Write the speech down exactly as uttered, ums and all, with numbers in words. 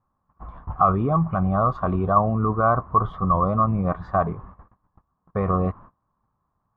Habían planeado salir a un lugar por su noveno aniversario, pero decidieron